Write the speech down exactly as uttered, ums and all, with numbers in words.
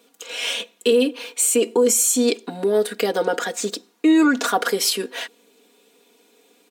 Et c'est aussi, moi en tout cas dans ma pratique, ultra précieux.